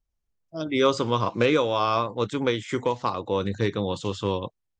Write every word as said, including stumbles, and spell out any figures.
那里有什么好？没有啊，我就没去过法国，你可以跟我说说。